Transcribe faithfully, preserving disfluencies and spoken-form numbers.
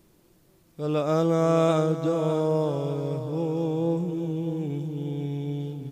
فالأنعداهم